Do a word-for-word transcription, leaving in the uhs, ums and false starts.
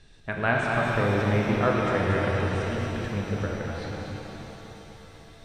At last Pompey was made the arbitrator of the dispute between the brothers.